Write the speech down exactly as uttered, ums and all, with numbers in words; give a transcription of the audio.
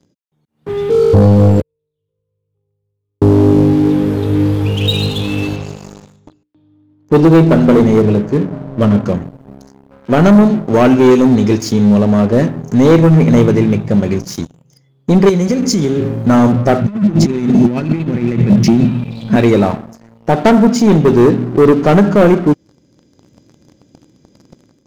புதுகை பண்பலை நேயர்களுக்கு வணக்கம். வனமும் வாழ்வியலும் நிகழ்ச்சியின் மூலமாக நேயர்களுடன் இணைவதில் மிக்க மகிழ்ச்சி. இன்றைய நிகழ்ச்சியில் நாம் தட்டாம்பூச்சிகளின் வாழ்வியல் முறைகளை பற்றி அறியலாம். தட்டாம்பூச்சி என்பது ஒரு கணுக்காலி பூச்சி.